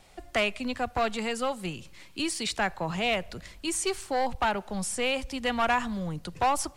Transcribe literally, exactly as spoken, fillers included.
técnica pode resolver. Isso está correto? E se for para o conserto e demorar muito, posso